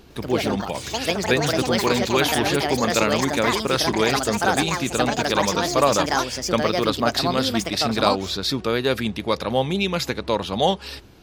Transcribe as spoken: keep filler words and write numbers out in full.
Tu pugen un poc. Els trens de component oest fluixos augmentaran avui que vespre a sud-oest entre vint i trenta quilòmetres per hora. Temperatures màximes vint-i-cinc graus a Ciutadella, vint-i-quatre a Mo, mínimes de catorze a Mo,